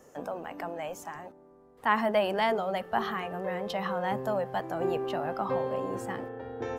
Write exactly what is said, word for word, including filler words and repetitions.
都唔係咁理想。但係佢哋咧努力不懈咁樣，最後咧都會畢到業，做一個好嘅醫生。